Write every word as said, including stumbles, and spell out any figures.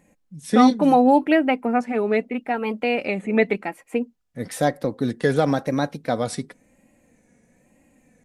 Son Sí, como bucles de cosas geométricamente eh, simétricas, ¿sí? exacto, que que es la matemática básica.